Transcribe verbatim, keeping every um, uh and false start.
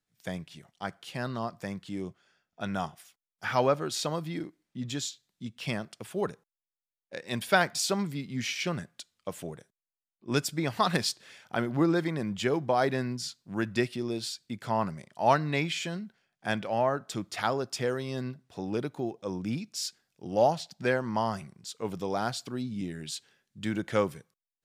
thank you. I cannot thank you enough. However, some of you, you just, you can't afford it. In fact, some of you, you shouldn't afford it. Let's be honest. I mean, we're living in Joe Biden's ridiculous economy. Our nation and our totalitarian political elites lost their minds over the last three years due to COVID.